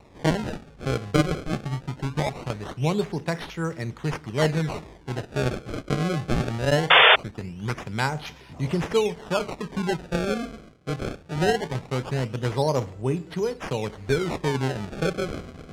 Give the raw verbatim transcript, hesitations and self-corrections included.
This wonderful texture and crispy edges with a you can mix and match. You can still touch the pita tone with a little bit of protein, but there's a lot of weight to it, so it's very stable and